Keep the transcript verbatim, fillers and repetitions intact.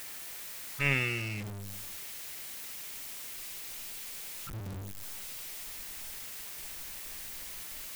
음,